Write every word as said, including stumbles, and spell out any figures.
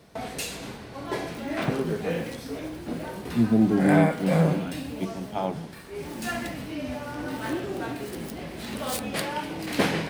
Even the world will become powerful.